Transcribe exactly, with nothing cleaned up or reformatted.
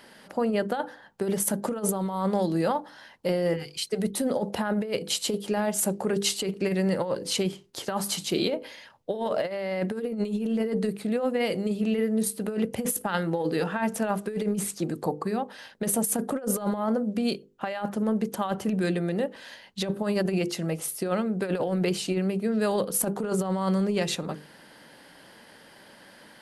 Japonya'da böyle sakura zamanı oluyor. Ee, işte bütün o pembe çiçekler, sakura çiçeklerini, o şey kiraz çiçeği, o e, böyle nehirlere dökülüyor ve nehirlerin üstü böyle pes pembe oluyor. Her taraf böyle mis gibi kokuyor. Mesela sakura zamanı bir hayatımın bir tatil bölümünü Japonya'da geçirmek istiyorum. Böyle on beş yirmi gün ve o sakura zamanını yaşamak.